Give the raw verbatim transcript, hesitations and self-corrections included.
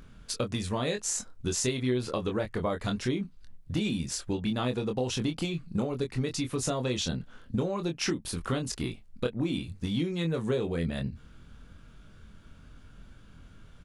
of these riots, the saviors of the wreck of our country, these will be neither the Bolsheviki, nor the Committee for Salvation, nor the troops of Kerensky, but we, the Union of Railwaymen.